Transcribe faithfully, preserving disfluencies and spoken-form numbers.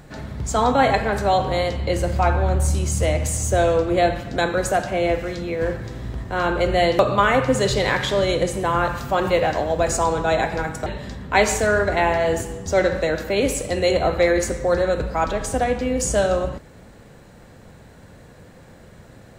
Solomon Valley Economic Development is a five oh one c six, so we have members that pay every year. Um, and then but my position actually is not funded at all by Solomon Valley Economic Development. I serve as sort of their face, and they are very supportive of the projects that I do. So